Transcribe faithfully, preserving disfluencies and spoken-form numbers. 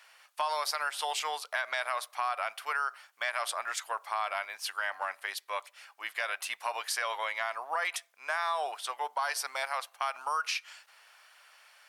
Follow us on our socials at Madhouse Pod on Twitter, Madhouse underscore pod on Instagram or on Facebook. We've got a TeePublic sale going on right now, so go buy some Madhouse Pod merch.